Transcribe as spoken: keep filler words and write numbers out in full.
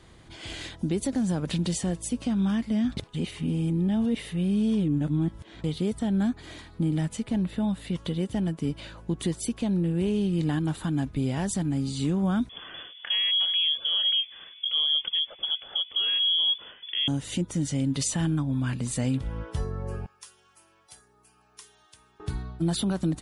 Betsaka ny zavatra ndresantsika maly a rehefa hoe ve retana ny latsika ny feo fieritreretana dia ohatrantsika ny hoe ilana fanabeazana izy io a fintin'izay ndresana ho maly izay nasongadina